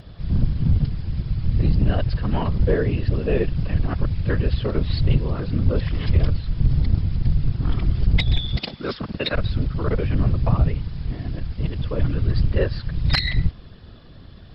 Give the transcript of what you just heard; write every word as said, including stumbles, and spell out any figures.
These nuts come off very easily. They, they're not, they're just sort of stabilizing the bushing, I guess. Um, this one did have some corrosion on the body, and it made its way under this disc.